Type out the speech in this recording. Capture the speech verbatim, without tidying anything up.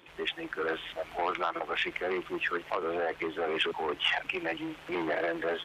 és nélkül ez nem hozná meg a sikerét, úgyhogy az az elképzelés, hogy kimegyünk, minden rendez,